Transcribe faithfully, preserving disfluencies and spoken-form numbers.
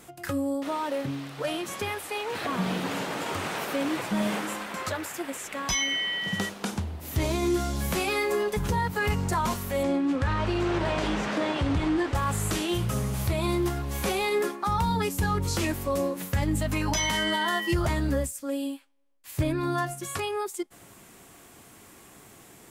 Cool water, waves dancing high. Finn plays, jumps to the sky. Finn, Finn, the clever dolphin, riding waves, playing in the vast sea. Finn, Finn, always so cheerful, friends everywhere love you endlessly. Finn loves to sing, loves to